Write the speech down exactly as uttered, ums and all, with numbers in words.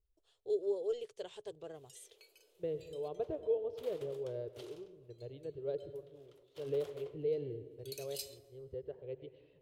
وقول لي اقتراحاتك بره مصر. ماشي. هو عامة جوه مصر يعني هو بيقولوا ان مارينا دلوقتي برضه خصوصا اللي هي الحاجات اللي هي المارينا واحد واثنين وثلاثة الحاجات دي